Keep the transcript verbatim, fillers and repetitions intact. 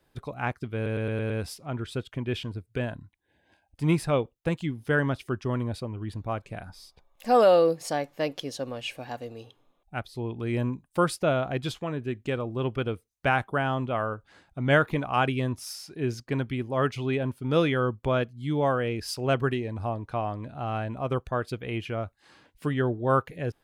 activists under such conditions have been. Denise Ho, thank you very much for joining us on the Reason Podcast. Hello, Zach. Thank you so much for having me. Absolutely. And first, uh, I just wanted to get a little bit of background. Our American audience is going to be largely unfamiliar, but you are a celebrity in Hong Kong uh, and other parts of Asia for your work as